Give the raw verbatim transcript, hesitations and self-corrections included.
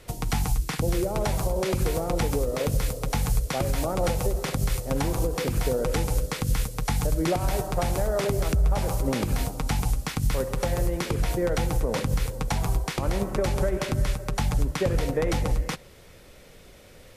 For we are opposed around the world by a monolithic and ruthless conspiracy that relies primarily on covert means for expanding its sphere of influence, on infiltration instead of invasion.